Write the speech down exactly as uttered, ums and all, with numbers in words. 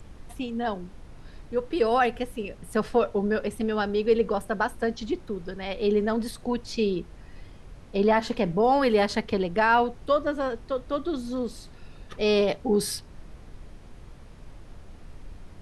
Assim, não. E o pior é que, assim, se eu for, o meu, esse meu amigo, ele gosta bastante de tudo, né? Ele não discute, ele acha que é bom, ele acha que é legal, todas a- to- todos os, é, os